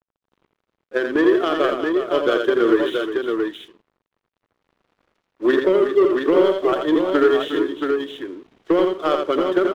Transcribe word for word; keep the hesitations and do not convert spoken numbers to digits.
and many others many of that generation. generation. We also we draw our inspiration, inspiration from our contemporary